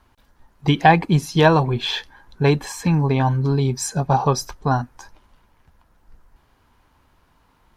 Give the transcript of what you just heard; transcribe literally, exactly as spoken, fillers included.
The egg is yellowish, laid singly on the leaves of a host plant.